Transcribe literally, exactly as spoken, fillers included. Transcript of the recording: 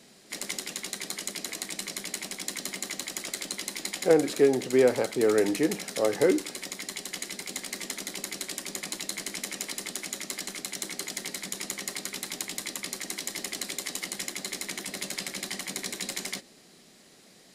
And it's going to be a happier engine, I hope.